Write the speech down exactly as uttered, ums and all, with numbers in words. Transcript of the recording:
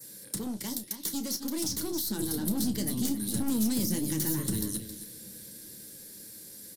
punt cat i descobreix com sona la música d'aquí només en català.